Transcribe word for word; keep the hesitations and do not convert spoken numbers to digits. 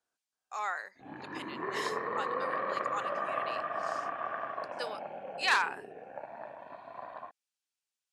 are dependent on a, like on a community. So yeah,